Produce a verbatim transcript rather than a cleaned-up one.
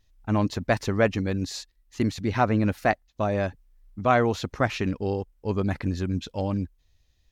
and onto better regimens seems to be having an effect via viral suppression or other mechanisms on